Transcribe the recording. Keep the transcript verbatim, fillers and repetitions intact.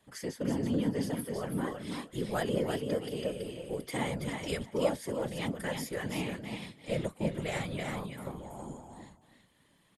acceso a los niños de esa forma. Igual he visto que muchas en mi tiempo se ponían canciones en los cumpleaños como